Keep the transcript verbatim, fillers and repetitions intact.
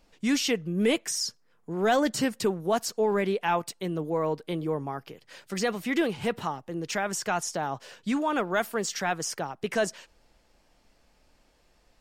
You should mix relative to what's already out in the world in your market. For example, if you're doing hip hop in the Travis Scott style, you want to reference Travis Scott because